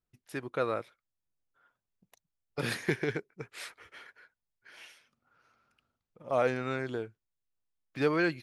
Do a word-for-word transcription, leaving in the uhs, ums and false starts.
Bitti bu kadar. Aynen öyle. Bir de böyle